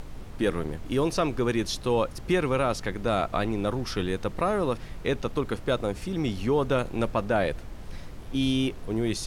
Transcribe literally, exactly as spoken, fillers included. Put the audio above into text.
первыми. И он сам говорит, что первый раз, когда они нарушили это правило, это только в пятом фильме Йода нападает. И у него есть